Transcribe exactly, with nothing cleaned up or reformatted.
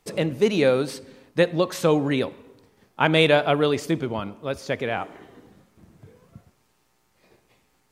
and videos that look so real. I made a, a really stupid one. Let's check it out.